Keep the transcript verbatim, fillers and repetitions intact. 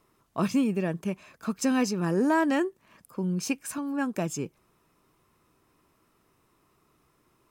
어린이들한테 걱정하지 말라는 공식 성명까지